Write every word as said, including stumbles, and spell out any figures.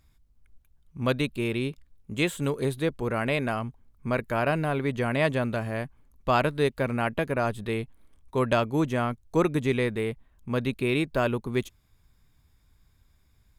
ਮਦੀਕੇਰੀ, ਜਿਸ ਨੂੰ ਇਸ ਦੇ ਪੁਰਾਣੇ ਨਾਮ ਮਰਕਾਰਾ ਨਾਲ ਵੀ ਜਾਣਿਆ ਜਾਂਦਾ ਹੈ, ਭਾਰਤ ਦੇ ਕਰਨਾਟਕ ਰਾਜ ਦੇ ਕੋਡਾਗੂ ਜਾਂ ਕੁਰਗ ਜ਼ਿਲ੍ਹੇ ਦੇ ਮਦੀਕੇਰੀ ਤਾਲੁਕ ਵਿੱਚ